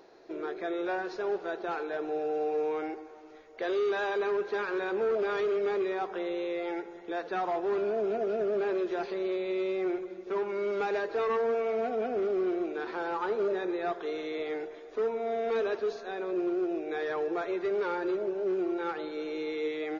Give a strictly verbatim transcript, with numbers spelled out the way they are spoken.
ثم كلا سوف تعلمون كلا لو تعلمون علم اليقين لترون الجحيم ثم لترونها عين اليقين ثم لتسألن يومئذ عن النعيم